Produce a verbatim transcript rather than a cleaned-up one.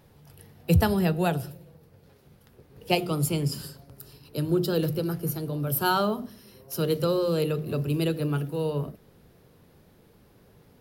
Estamos de acuerdo que hay consensos en muchos de los temas que se han conversado, sobre todo de lo, lo primero que marcó